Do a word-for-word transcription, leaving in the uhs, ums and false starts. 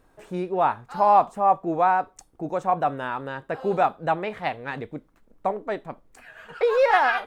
พีกว่ะชอบชอบกูว่ากูก็ชอบดำน้ำนะแต่กูแบบดำไม่แข็งอ่ะเดี๋ยวกูต้องไปแบบไอ้เหี้ย